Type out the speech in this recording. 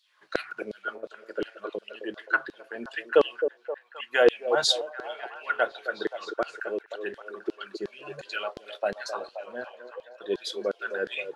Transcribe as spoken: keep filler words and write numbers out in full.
dekat dengan anggota kita lihat anatominya dia dekat dengan ventricle tiga yang masuk wadah ke ventricle depan. Kalau terjadi penutupan di sini, gejala penyertanya salah satunya terjadi sumbatan dari